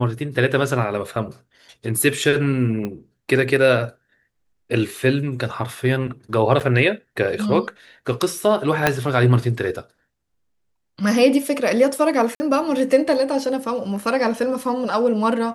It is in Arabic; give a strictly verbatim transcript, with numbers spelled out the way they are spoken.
مرتين ثلاثة مثلا على ما افهمه. انسبشن كده كده الفيلم كان حرفيا جوهرة فنية مم. كإخراج، كقصة الواحد عايز يتفرج عليه مرتين ثلاثة. ما هي دي الفكرة، اللي اتفرج على فيلم بقى مرتين تلاتة عشان افهمه، اما اتفرج على فيلم افهمه من اول مرة